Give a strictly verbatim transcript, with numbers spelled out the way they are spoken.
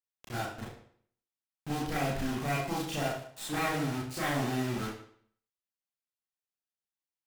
chat. Contact and crack chat, slide and sign